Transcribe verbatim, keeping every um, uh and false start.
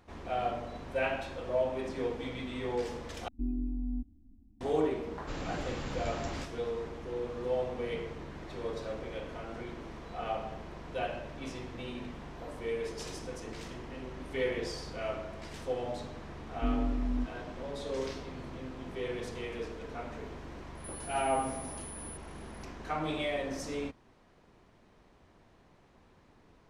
Uh, that along with your B B D O uh, voting, I think uh, will go a long way towards helping a country uh, that is in need of various assistance in, in, in various uh, forms um, and also in, in various areas of the country. Um, coming here and seeing